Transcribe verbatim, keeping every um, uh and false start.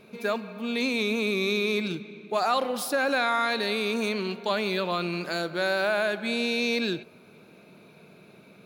تضليل وأرسل عليهم طيرا أبابيل